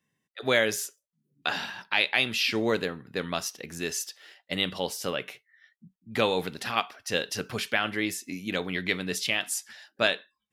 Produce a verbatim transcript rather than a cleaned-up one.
Whereas uh, I, I'm sure there there must exist an impulse to like go over the top to to push boundaries, you know, when you're given this chance. But